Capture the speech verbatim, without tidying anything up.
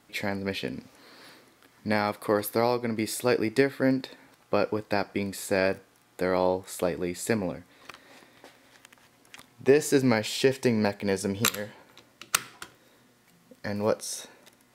transmission. Now of course they're all going to be slightly different, but with that being said, they're all slightly similar. This is my shifting mechanism here, and what's